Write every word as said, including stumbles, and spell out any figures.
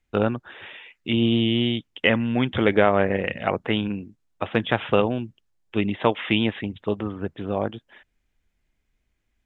ano. E é muito legal. É, ela tem bastante ação do início ao fim, assim, de todos os episódios.